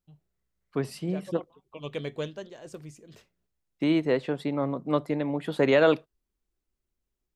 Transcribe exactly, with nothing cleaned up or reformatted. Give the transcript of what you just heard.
Pues sí, Ya con lo, so- con lo que me cuentan ya es suficiente. sí, de hecho sí, no, no, no tiene mucho. Sería el